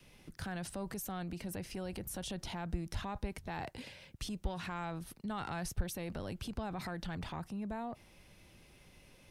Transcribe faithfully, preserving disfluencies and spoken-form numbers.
kind of focus on, because I feel like it's such a taboo topic that people have, not us per se, but like people have a hard time talking about.